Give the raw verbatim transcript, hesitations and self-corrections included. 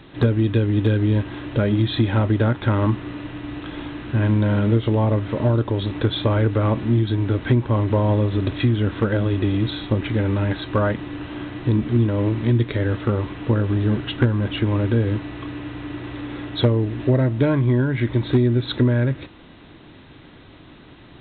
w w w dot u c hobby dot com, and uh, there's a lot of articles at this site about using the ping pong ball as a diffuser for L E Ds, so that you get a nice bright, in, you know, indicator for whatever your experiments you want to do. So what I've done here, as you can see in this schematic,